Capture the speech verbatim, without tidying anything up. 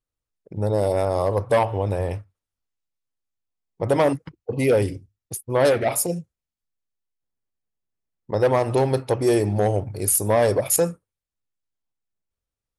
ان انا ارضعه وانا ايه، ما دام عندهم طبيعي الصناعي يبقى احسن. ما دام عندهم الطبيعي امهم الصناعي يبقى احسن.